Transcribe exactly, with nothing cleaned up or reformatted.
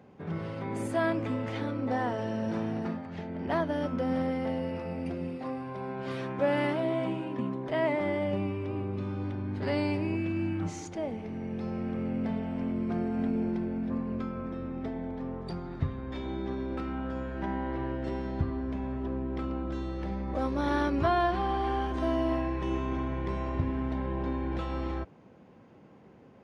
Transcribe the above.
The sun can come back another day, rainy day, please stay. Well, my mother